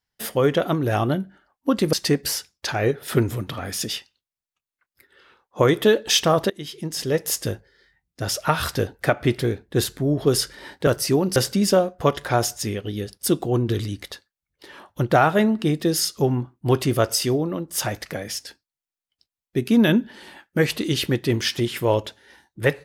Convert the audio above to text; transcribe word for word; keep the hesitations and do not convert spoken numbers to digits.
Freude am Lernen, Motivationstipps Teil fünfunddreißig. Heute starte ich ins letzte, das achte Kapitel des Buches, das dieser Podcast-Serie zugrunde liegt. Und darin geht es um Motivation und Zeitgeist. Beginnen möchte ich mit dem Stichwort